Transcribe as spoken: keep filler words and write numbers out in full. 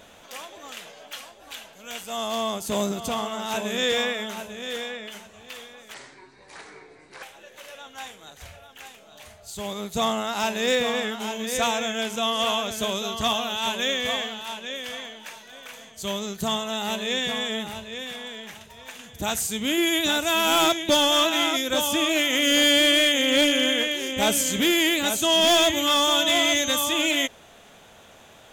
رضا سلطان علی سلطان علی موسر رضا سلطان علی سلطان علی تسبیح ربانی رسید تسبیح سبحانی رسید